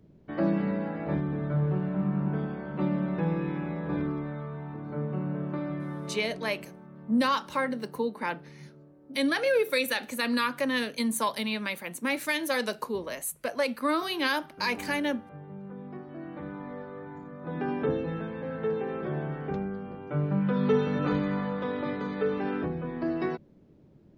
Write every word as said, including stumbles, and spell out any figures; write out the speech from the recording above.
Legit, like, not part of the cool crowd. And let me rephrase that because I'm not going to insult any of my friends. My friends are the coolest. But, like, growing up, I kind of...